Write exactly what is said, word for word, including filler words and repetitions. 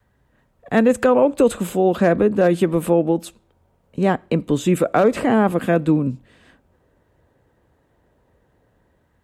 En dit kan ook tot gevolg hebben dat je bijvoorbeeld ja, impulsieve uitgaven gaat doen.